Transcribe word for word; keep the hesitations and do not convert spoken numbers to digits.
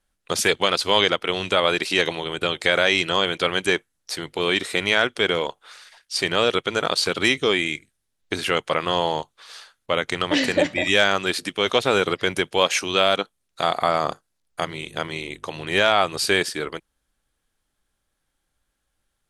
No sé, bueno, supongo que la pregunta va dirigida como que me tengo que quedar ahí, ¿no? Eventualmente, si me puedo ir, genial, pero si no, de repente, no, ser rico y, qué sé yo, para no, para que no me estén envidiando y ese tipo de cosas, de repente puedo ayudar a, a, a mi, a mi comunidad, no sé, si de repente